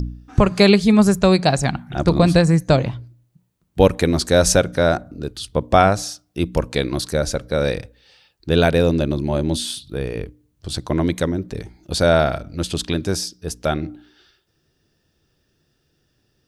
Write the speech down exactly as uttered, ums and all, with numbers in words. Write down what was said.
¿Por qué elegimos esta ubicación? Ah, Tú pues cuenta esa historia. Porque nos queda cerca de tus papás y porque nos queda cerca de, del área donde nos movemos de, pues, económicamente. O sea, nuestros clientes están